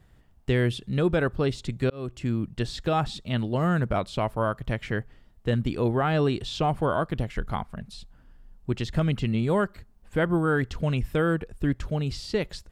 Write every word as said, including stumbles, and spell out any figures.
There's no better place to go to discuss and learn about software architecture than the O'Reilly Software Architecture Conference, which is coming to New York February twenty-third through twenty-sixth